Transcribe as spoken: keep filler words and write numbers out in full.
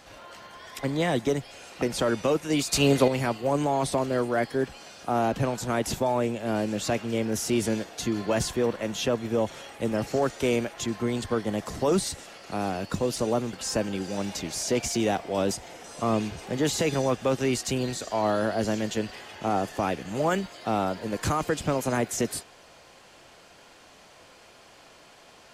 And yeah, getting things started. Both of these teams only have one loss on their record. Uh, Pendleton Heights falling uh, in their second game of the season to Westfield, and Shelbyville in their fourth game to Greensburg in a close, uh, close eleven, seventy-one to sixty that was. Um, and just taking a look, both of these teams are, as I mentioned, uh, five and one uh, in the conference. Pendleton Heights sits